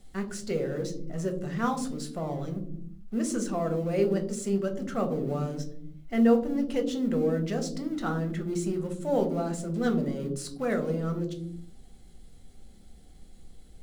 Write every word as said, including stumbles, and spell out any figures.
back stairs, as if the house was falling, Missus Hardaway went to see what the trouble was, and opened the kitchen door just in time to receive a full glass of lemonade squarely on the